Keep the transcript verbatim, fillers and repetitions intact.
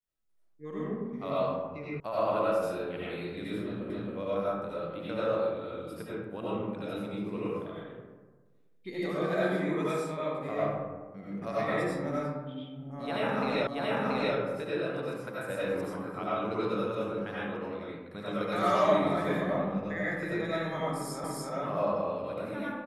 يورو. اه ايه. اه ده بس يعني ريديوس انكريمنت اللي هو تحت في كده الستيب واحد ألف ومية دولار يعني. أوكي، انت قلت ألف يورو بس بقى، اوكي. اه م- اه حاجات بس اسمها اه يعني هي يعني هي ستيل انت بتدفع حاجات اساسيه مثلا بتدفع كل ده ده في الامتحان ولا حاجه، لكن انت ما اه بتجيش اه تشتري ايوه اه حاجات كتير جدا طبعا، بس بس اه اه اه لكن يعني